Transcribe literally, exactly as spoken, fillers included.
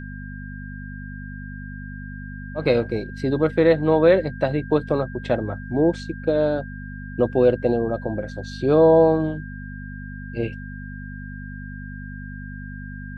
Ok, ok. Si tú prefieres no ver, estás dispuesto a no escuchar más música, no poder tener una conversación.